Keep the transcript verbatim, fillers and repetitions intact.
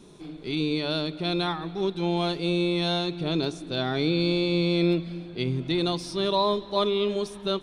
إياك نعبد وإياك نستعين اهدنا الصراط المستقيم